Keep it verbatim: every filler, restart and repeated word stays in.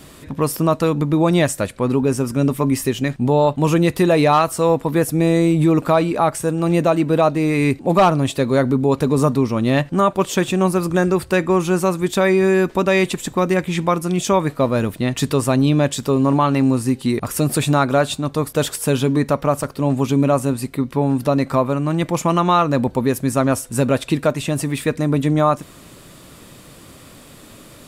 Po prostu na to by było nie stać, po drugie ze względów logistycznych, bo może nie tyle ja, co powiedzmy Julka i Axel, no nie daliby rady ogarnąć tego, jakby było tego za dużo, nie? No a po trzecie, no ze względów tego, że zazwyczaj podajecie przykłady jakichś bardzo niszowych coverów, nie? Czy to z anime, czy to normalnej muzyki, a chcąc coś nagrać, no to też chcę, żeby ta praca, którą włożymy razem z ekipą w dany cover, no nie poszła na marne, bo powiedzmy zamiast zebrać kilka tysięcy wyświetleń, będzie miała